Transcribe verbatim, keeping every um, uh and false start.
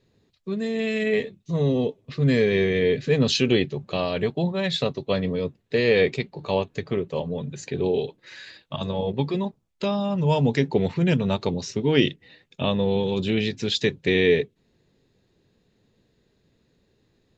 船、その、船、船の種類とか、旅行会社とかにもよって結構変わってくるとは思うんですけど、あの、僕乗ったのはもう結構もう船の中もすごい、あの、充実してて、